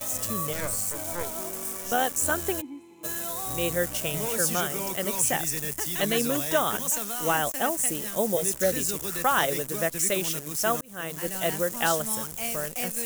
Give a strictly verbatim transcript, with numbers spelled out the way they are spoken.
It's too narrow for fruit. But something in his made her change her mind and accept, and they moved on, while Elsie, almost ready to cry with vexation, fell behind with Edward Allison for an essay.